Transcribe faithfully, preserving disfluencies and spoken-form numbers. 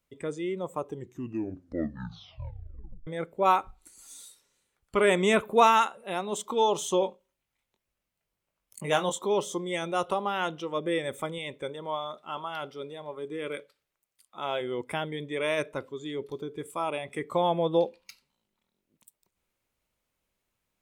Il casino, fatemi chiudere un po'. Premiere qua. Premiere qua. L'anno scorso. L'anno scorso mi è andato a maggio, va bene, fa niente, andiamo a, a maggio, andiamo a vedere, ah, io cambio in diretta così lo potete fare anche comodo.